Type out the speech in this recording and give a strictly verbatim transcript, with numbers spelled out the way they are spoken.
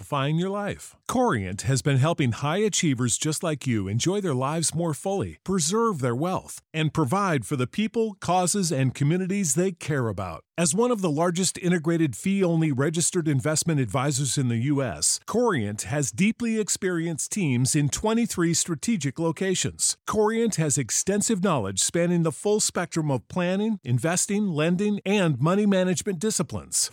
Simplifying your life. Corient has been helping high achievers just like you enjoy their lives more fully, preserve their wealth, and provide for the people, causes, and communities they care about. As one of the largest integrated fee-only registered investment advisors in the U S, Corient has deeply experienced teams in twenty-three strategic locations. Corient has extensive knowledge spanning the full spectrum of planning, investing, lending, and money management disciplines.